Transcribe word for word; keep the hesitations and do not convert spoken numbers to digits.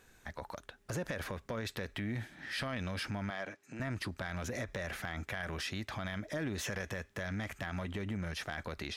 ágakat. Az eperfa pajzstetű sajnos ma már nem csupán az eperfán károsít, hanem előszeretettel megtámadja a gyümölcsfákat is.